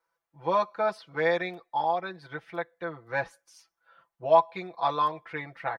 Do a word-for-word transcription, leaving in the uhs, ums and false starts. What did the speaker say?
Workers wearing orange reflective vests walking along train tracks.